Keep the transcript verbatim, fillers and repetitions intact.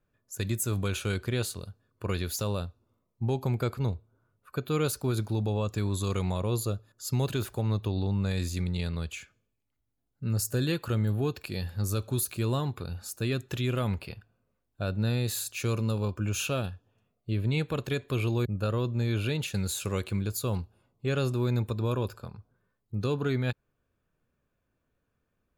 Садится в большое кресло против стола, боком к окну, в которое сквозь голубоватые узоры мороза смотрит в комнату лунная зимняя ночь. На столе, кроме водки, закуски и лампы, стоят три рамки. Одна из черного плюша, и в ней портрет пожилой дородной женщины с широким лицом и раздвоенным подбородком, добрый и мягкий.